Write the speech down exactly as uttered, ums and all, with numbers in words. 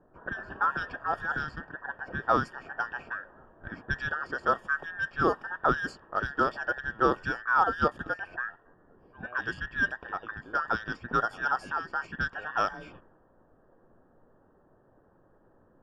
Principalmente nove anos entre mundos reais e finais eles pedirão acesso ao filme imediato no país, além da agenda de Geórgia, Mali e África do Sul. Foi decidido pela Comissão de Investigação e Relações Ocidentais.